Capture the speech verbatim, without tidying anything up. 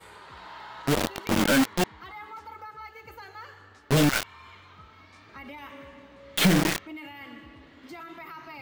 Ada yang mau terbang lagi ke sana? Ada. Beneran. Jangan P H P.